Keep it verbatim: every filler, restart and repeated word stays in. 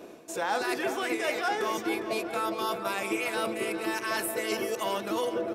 Savage. Just like that guy. Don't make me come off my heel, nigga. I say you all know.